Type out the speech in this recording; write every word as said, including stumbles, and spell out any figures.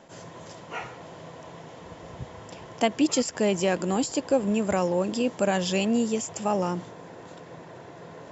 топическая диагностика в неврологии поражение ствола